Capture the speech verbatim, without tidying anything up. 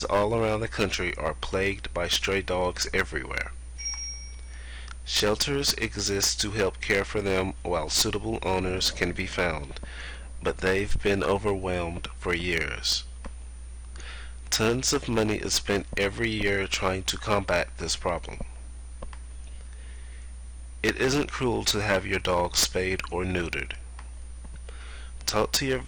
all around the country are plagued by stray dogs everywhere. Shelters exist to help care for them while suitable owners can be found, but they've been overwhelmed for years. Tons of money is spent every year trying to combat this problem. It isn't cruel to have your dog spayed or neutered. Talk to your